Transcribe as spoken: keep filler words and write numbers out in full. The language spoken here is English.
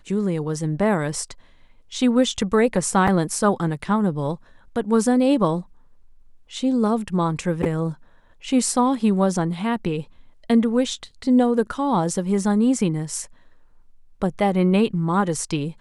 Julia was embarrassed. She wished to break a silence so unaccountable, but was unable. She loved Montraville. She saw he was unhappy, and wished to know the cause of his uneasiness. But that innate modesty,